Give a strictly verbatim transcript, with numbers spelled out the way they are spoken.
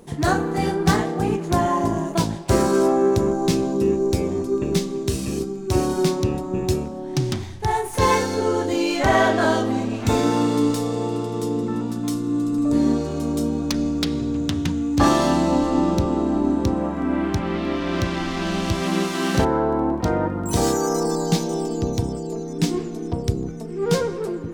Nothing that we'd rather do than sail through the air loving you.